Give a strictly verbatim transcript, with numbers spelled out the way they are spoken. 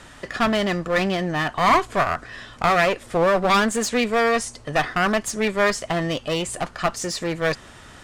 come in and bring in that offer. All right, Four of Wands is reversed, the Hermit's reversed, and the Ace of Cups is reversed.